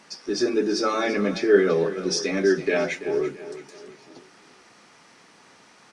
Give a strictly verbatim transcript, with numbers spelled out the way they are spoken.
is in the design and material of the standard dashboard.